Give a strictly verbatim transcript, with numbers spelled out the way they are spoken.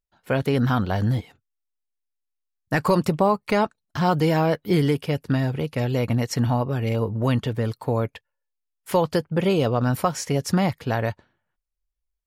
för att inhandla en ny. När jag kom tillbaka hade jag, i likhet med övriga lägenhetsinnehavare i Winterville Court, fått ett brev av en fastighetsmäklare